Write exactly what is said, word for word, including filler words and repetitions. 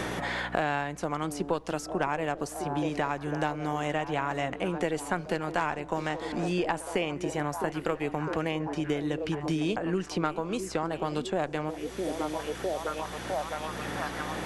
Eh, insomma, non si può trascurare la possibilità di un danno erariale. È interessante notare come gli assenti siano stati proprio i componenti del P D, l'ultima commissione, quando cioè abbiamo